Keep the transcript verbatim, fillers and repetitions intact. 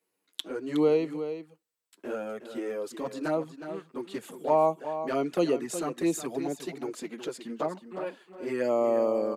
euh, New Wave, euh, qui est euh, scandinave, donc qui est froid, mais en même temps il y a des synthés, c'est romantique, donc c'est quelque chose qui me parle. Et, euh,